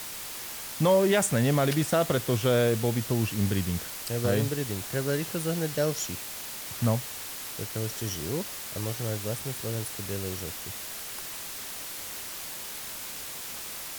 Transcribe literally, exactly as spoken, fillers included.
No jasné, nemali by sa, pretože bol by to už inbreeding. Treba Hej. inbreeding. Treba rýchlo zohnať ďalších. No. To tam ešte žijú a môžeme mať vlastné slovenské biele užovky.